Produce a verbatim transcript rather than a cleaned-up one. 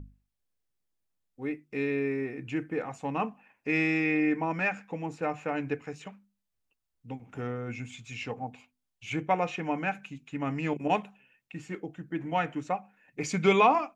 Oui, et Dieu paie à son âme. Et ma mère commençait à faire une dépression. Donc, euh, je me suis dit, je rentre. Je vais pas lâcher ma mère qui, qui m'a mis au monde, qui s'est occupée de moi et tout ça. Et c'est de là